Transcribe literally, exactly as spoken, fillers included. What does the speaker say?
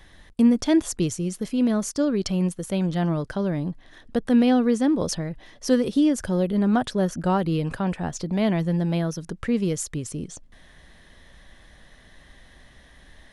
In the tenth species, the female still retains the same general coloring, but the male resembles her, so that he is colored in a much less gaudy and contrasted manner than the males of the previous species.